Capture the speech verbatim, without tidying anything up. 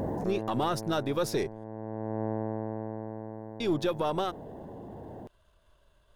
ની અમાસના દિવસે ઉજવવામાં